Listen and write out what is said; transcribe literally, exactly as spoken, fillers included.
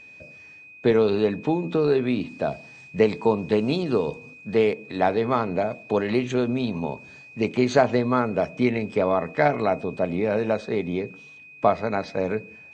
Pero desde el punto de vista del contenido de la demanda, por el hecho mismo de que esas demandas tienen que abarcar la totalidad de la serie, pasan a ser